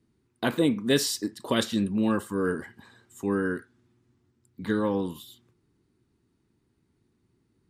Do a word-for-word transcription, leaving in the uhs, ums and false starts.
I think this question is more for for girls